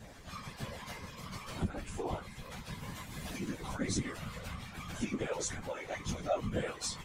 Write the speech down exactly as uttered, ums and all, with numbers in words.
I've had fun. Even crazier. Females can lay eggs without males.